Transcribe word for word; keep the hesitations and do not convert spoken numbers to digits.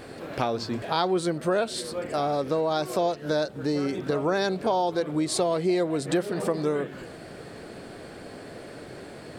policy. I was impressed, uh, though I thought that the, the Rand Paul that we saw here was different from the